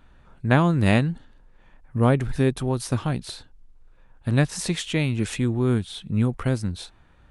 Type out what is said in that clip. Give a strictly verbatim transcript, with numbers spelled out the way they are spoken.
Now and then, ride with her towards the heights, and let us exchange a few words in your presence.